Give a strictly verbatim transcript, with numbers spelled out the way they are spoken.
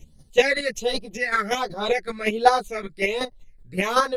चर्य छै जे अहाँ घरक महिला सबके ध्यान